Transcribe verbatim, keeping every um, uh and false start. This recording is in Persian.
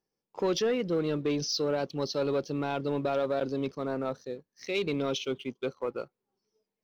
کجای دنیا به این سرعت مطالبات مردم رو برآورده میکنن آخه؟ خیلی ناشکرید به خدا.